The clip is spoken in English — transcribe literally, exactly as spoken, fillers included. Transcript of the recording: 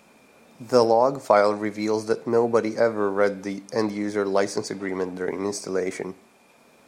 The log file reveals that nobody ever read the end-user license agreement during installation.